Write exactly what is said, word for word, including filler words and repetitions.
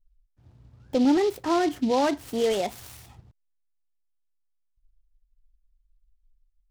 The Women's College World Series.